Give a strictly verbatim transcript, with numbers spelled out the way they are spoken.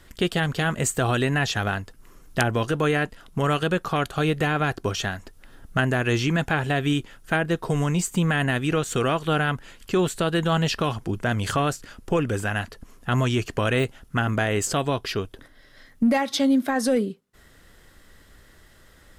که کم کم استحاله نشوند. در واقع باید مراقب کارت‌های دعوت باشند. من در رژیم پهلوی فرد کمونیستی معنوی را سراغ دارم که استاد دانشگاه بود و می‌خواست پل بزند، اما یک باره منبع ساواک شد. در چنین فضایی